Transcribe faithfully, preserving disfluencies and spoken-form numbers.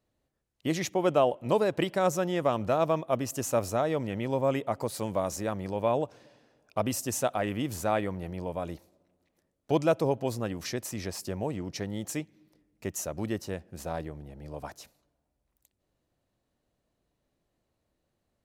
Ježiš povedal, nové prikázanie vám dávam, aby ste sa vzájomne milovali, ako som vás ja miloval, aby ste sa aj vy vzájomne milovali. Podľa toho poznajú všetci, že ste moji učeníci, keď sa budete vzájomne milovať.